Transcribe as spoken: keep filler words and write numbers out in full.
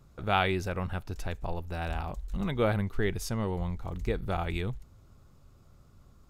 values. I don't have to type all of that out. I'm going to go ahead and create a similar one called get value.